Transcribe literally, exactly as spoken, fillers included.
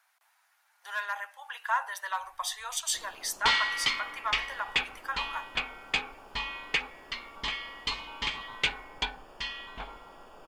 Durant la República, des de l'agrupació socialista, participa activament en la política local.